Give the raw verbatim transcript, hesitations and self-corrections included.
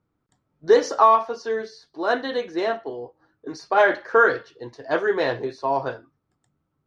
This officer's splendid example inspired courage into every man who saw him.